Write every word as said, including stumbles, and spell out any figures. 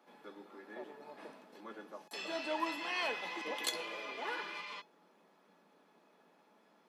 Moi j'aime ça.